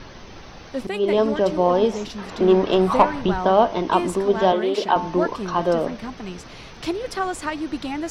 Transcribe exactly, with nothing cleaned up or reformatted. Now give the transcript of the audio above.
William Jervois, Lim Eng Hock Peter, and Abdul Jalil Abdul Kader. Can you tell us how you began this